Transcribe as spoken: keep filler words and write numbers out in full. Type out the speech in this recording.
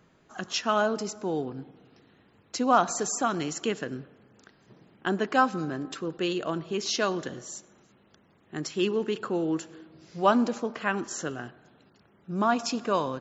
A child is born, to us a son is given, and the government will be on his shoulders, and he will be called Wonderful Counselor, Mighty God,